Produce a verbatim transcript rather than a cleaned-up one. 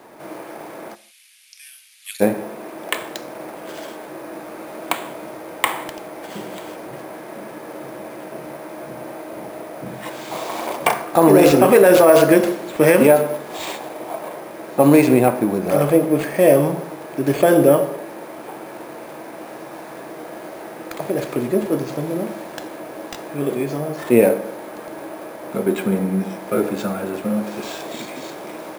Okay. I'm reasonably, I think those eyes are good for him. Yeah. I'm reasonably happy with that. And I think with him, the defender, I think that's pretty good for the defender, no? If you look at his eyes. Yeah. Go between both his eyes as well. Just